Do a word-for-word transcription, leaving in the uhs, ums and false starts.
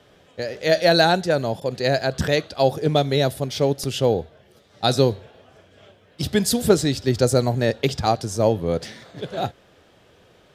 Er, er, er lernt ja noch und er, er trägt auch immer mehr von Show zu Show. Also, ich bin zuversichtlich, dass er noch eine echt harte Sau wird. Ja.